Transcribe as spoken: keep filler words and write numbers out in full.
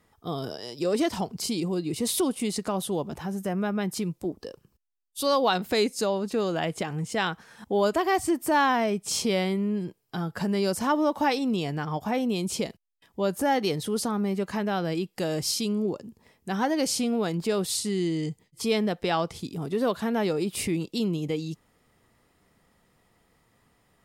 呃，有一些统计或者有些数据是告诉我们它是在慢慢进步的。说到玩非洲，就来讲一下，我大概是在前呃，可能有差不多快一年啊，快一年前，我在脸书上面就看到了一个新闻，然后这个新闻就是今天的标题，就是我看到有一群印尼的移